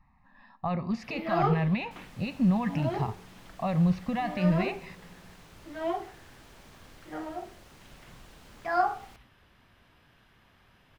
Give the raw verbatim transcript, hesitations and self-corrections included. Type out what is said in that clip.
और उसके कॉर्नर में एक नोट लिखा और मुस्कुराते हुए